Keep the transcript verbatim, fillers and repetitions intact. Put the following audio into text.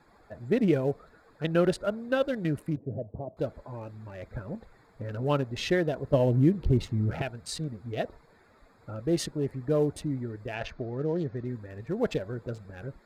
that video, I noticed another new feature had popped up on my account, and I wanted to share that with all of you in case you haven't seen it yet. Uh, basically, if you go to your dashboard or your video manager, whichever, it doesn't matter,